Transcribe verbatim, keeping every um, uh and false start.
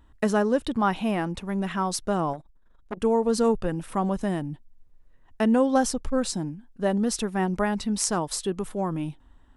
As I lifted my hand to ring the house bell, the door was opened from within, and no less a person than Mister Van Brandt himself stood before me.